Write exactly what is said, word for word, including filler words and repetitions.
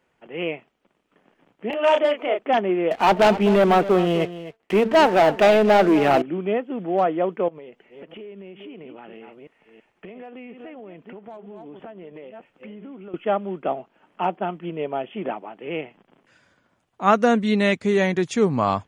တယ်ဘင်္ဂလားဒေ့ရှ်နဲ့ကပ်နေတဲ့အာသံပြည်နယ်မှာဆိုရင်ဒေသခံတိုင်းရင်းသားတွေဟာလူနည်းစုဘဝရောက်တော့မယ်အခြေအနေရှိနေပါတယ်ဘင်္ဂလီစိတ်ဝင်ထိုးပေါက်မှုကိုစတင်တဲ့ပြည်သူလှုပ်ရှားမှုတောင်အာသံပြည်နယ်မှာရှိတာပါတယ်အာသံပြည်နယ်ခရိုင်တချို့မှာ